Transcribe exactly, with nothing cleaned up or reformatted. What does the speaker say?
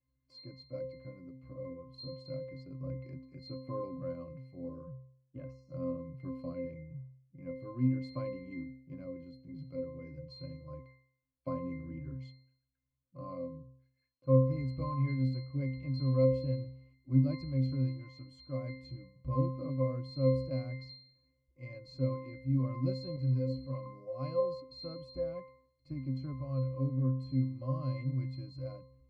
this gets back to kind of the pro of Substack is that like it, it's a fertile ground for yes um, for finding, you know, for readers finding you, you know, it just is a better way than saying like finding readers. Um, hey, it's Bone here, just a quick interruption. We'd like to make sure that you're subscribed to both of our Substacks. And so if you are listening to this from Lyle's Substack, take a trip on over to mine, which is at